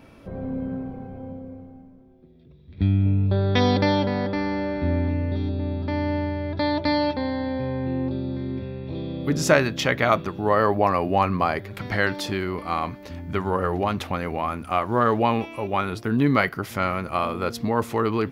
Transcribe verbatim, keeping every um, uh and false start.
We decided to check out the Royer one oh one mic compared to um, the Royer one twenty-one. Uh, Royer one oh one is their new microphone uh, that's more affordably